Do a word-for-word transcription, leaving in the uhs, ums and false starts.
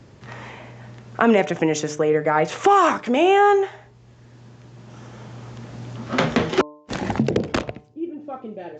I'm gonna have to finish this later, guys. Fuck, man! Even fucking better.